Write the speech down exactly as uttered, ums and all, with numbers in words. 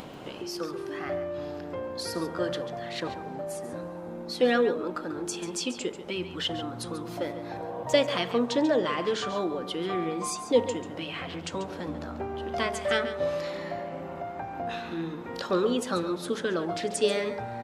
对，送卤派，送各种的生活物资。虽然我们可能前期准备不是那么充分，在台风真的来的时候，我觉得人心的准备还是充分的，就大家，嗯，同一层宿舍楼之间